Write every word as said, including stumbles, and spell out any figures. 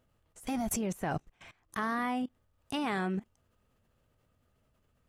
Say that to yourself. I am